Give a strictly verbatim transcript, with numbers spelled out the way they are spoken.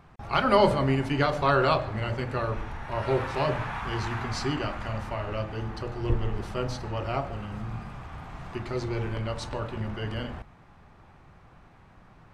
I don't know if, I mean, if he got fired up. I mean, I think our, our whole club, as you can see, got kind of fired up. They took a little bit of offense to what happened, and because of it, it ended up sparking a big inning.